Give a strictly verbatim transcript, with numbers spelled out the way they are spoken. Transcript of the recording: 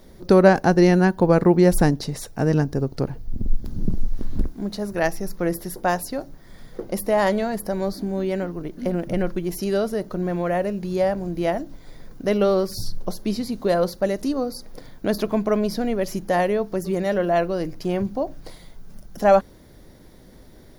Doctora Adriana Covarrubias Sánchez. Adelante, doctora. Muchas gracias por este espacio. Este año estamos muy enorgulle- enorgullecidos de conmemorar el Día Mundial de los Hospicios y Cuidados Paliativos. Nuestro compromiso universitario pues viene a lo largo del tiempo. Trabajamos